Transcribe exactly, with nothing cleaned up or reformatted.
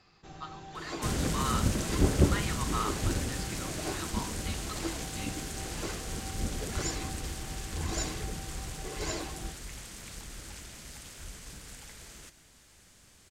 あのお電話は前山があるんですけど、これはマウンテンとって